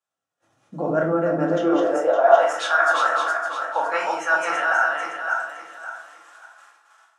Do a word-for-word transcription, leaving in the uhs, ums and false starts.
Gobernuaren metodologia berriz esan zuen, hogei izan ziren.